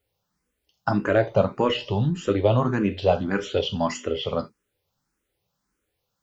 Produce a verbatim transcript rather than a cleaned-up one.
Amb caràcter pòstum se li van organitzar diverses mostres reculades.